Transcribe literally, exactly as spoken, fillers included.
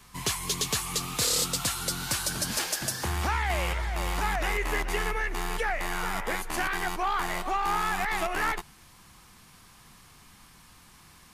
Hey, hey, ladies and gentlemen, yeah, it's time to party, party. So that